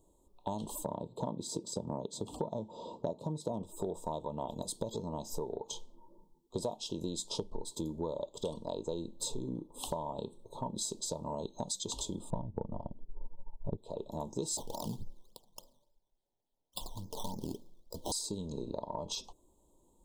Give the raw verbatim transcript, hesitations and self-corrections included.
and five. It can't be six, seven, or eight. So four, oh, that comes down to four, five, or nine. That's better than I thought. Because actually these triples do work, don't they? They two, five. It can't be six, seven, or eight. That's just two, five, or nine. Okay, now this one can't be obscenely large.